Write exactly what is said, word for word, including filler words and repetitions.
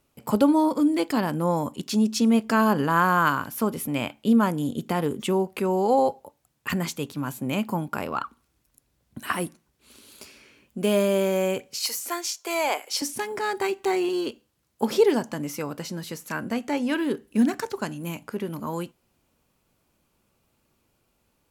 子供を産んでからのいちにちめから、そうですね、今に至る状況を話していきますね、今回は。はい。で、出産して、出産がだいたいお昼だったんですよ、私の出産。だいたい夜、夜中とかにね、来るのが多い。